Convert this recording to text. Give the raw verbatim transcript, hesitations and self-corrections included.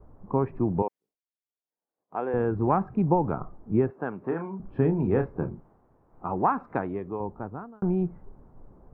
Kościół Boży. Ale z łaski Boga jestem tym, czym jestem, a łaska Jego okazana mi